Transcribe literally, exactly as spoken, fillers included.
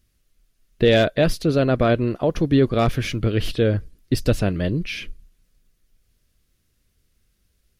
Der erste seiner beiden autobiografischen Berichte "Ist das ein Mensch?